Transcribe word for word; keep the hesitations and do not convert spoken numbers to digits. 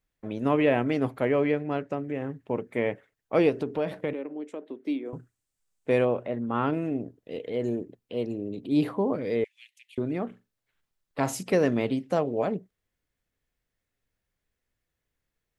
mi novia y a mí nos cayó bien mal también, porque, oye, tú puedes querer mucho a tu tío, pero el man, eh, el, el hijo, eh, Junior, casi que demerita a White.